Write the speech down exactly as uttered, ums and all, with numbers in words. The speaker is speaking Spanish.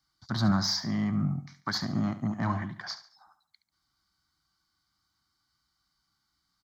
personas eh, pues, eh, evangélicas.